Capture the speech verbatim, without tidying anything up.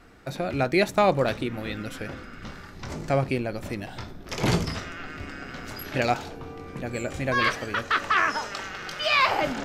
La tía estaba por aquí moviéndose. Estaba aquí en la cocina. Mírala. Mira que, la, mira que lo sabía.